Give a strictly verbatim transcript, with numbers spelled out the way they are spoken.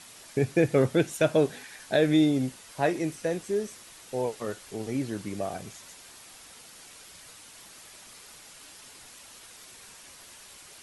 So, I mean, heightened senses or laser beam eyes.